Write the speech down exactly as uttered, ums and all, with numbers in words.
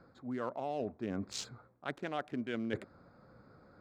We are all dense. I cannot condemn Nick.